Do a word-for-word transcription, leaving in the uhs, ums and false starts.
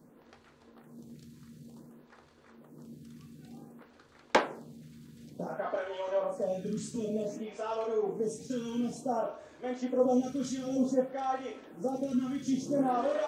Tak a první odorovské družstvo dnešních závodů vystřelil na start. Menší problém na tuši, ale už je v kádi. Základna vyčištěná voda.